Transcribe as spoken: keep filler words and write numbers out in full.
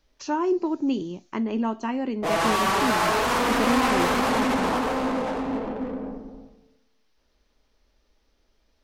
Tra ein bod ni yn aelodau o'r Undeb Newydd Cymru yn